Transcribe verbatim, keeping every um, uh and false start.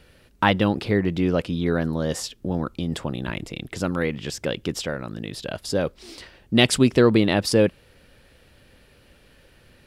I don't care to do like a year-end list when we're in twenty nineteen because I'm ready to just like get started on the new stuff. So next week there will be an episode.